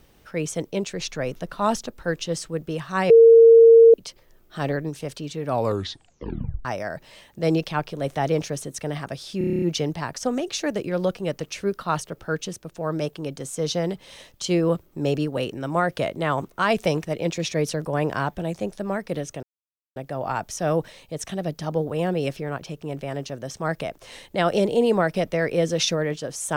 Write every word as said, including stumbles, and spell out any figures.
increase in interest rate, the cost to purchase would be higher, one hundred fifty-two dollars higher. Then you calculate that interest, it's going to have a huge impact. So make sure that you're looking at the true cost of purchase before making a decision to maybe wait in the market. Now, I think that interest rates are going up, and I think the market is going to to go up. So it's kind of a double whammy if you're not taking advantage of this market. Now, in any market, there is a shortage of some